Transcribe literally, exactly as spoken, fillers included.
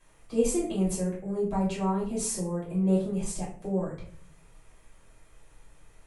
Jason answered only by drawing his sword and making a step forward.